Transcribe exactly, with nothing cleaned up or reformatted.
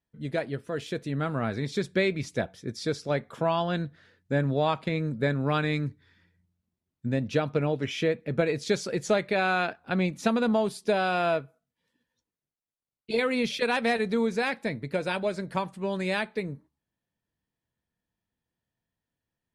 you got your first shit that you're memorizing. It's just baby steps. It's just like crawling, then walking, then running, and then jumping over shit. But it's just, it's like, uh, I mean, some of the most uh, scariest shit I've had to do is acting because I wasn't comfortable in the acting